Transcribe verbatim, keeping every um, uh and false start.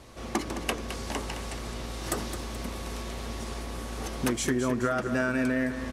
Make sure you don't drop it down in there.